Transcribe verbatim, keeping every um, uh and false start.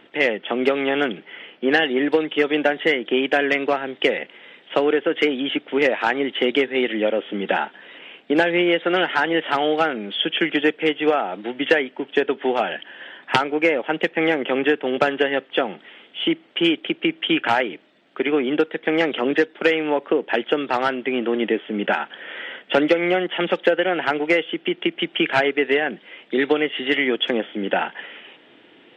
정경련은 이날 일본 기업인단체 게이달렌과 함께 서울에서 제이십구 회 한일 재개회의를 열었습니다. 이날 회의에서는 한일 상호 간 수출 규제 폐지와 무비자 입국 제도 부활, 한국의 환태평양 경제 동반자 협정 씨피티피피 가입, 그리고 인도태평양 경제 프레임워크 발전 방안 등이 논의됐습니다. 전경련 참석자들은 한국의 씨피티피피 가입에 대한 일본의 지지를 요청했습니다.